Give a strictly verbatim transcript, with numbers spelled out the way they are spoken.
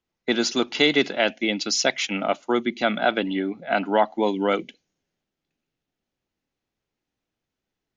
It is located at the intersection of Rubicam Avenue and Rockwell Road.